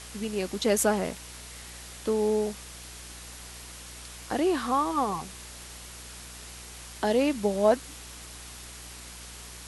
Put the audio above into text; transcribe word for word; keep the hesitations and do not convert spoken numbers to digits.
भी नहीं है, कुछ ऐसा है। तो अरे हाँ, अरे बहुत